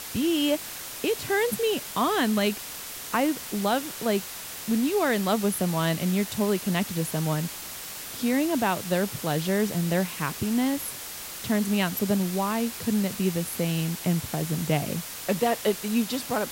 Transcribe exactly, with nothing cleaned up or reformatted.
B, it turns me on. Like, I love, like, when you are in love with someone and you're totally connected to someone, hearing about their pleasures and their happiness turns me on. So then why couldn't it be the same in present day? That uh, you just brought up